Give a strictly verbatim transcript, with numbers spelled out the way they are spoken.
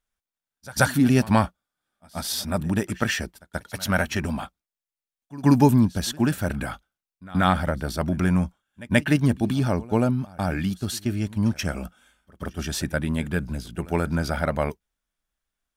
Za chvíli je tma a snad bude i pršet, tak ať jsme radši doma. Klubovní pes Kuliferda, náhrada za bublinu, neklidně pobíhal kolem a lítostivě kňučel, protože si tady někde dnes dopoledne zahrabal